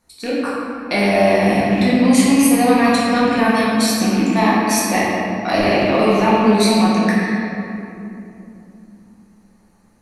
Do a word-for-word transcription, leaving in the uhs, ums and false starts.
Türk. Ee, dün buluşmak istedi ama ben çoktan plan yapmıştım ve işte ee, o yüzden buluşamadık.